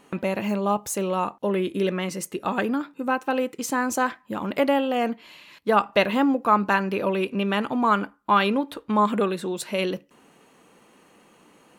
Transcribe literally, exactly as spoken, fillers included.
Perheen lapsilla oli ilmeisesti aina hyvät välit isänsä ja on edelleen, ja perheen mukaan bändi oli nimenomaan ainut mahdollisuus heille